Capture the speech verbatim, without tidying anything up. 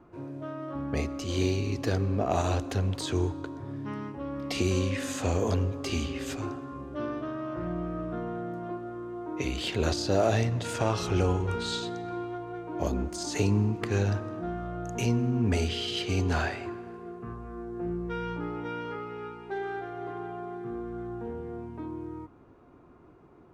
Mit jedem Atemzug tiefer und tiefer. Ich lasse einfach los und sinke in mich hinein.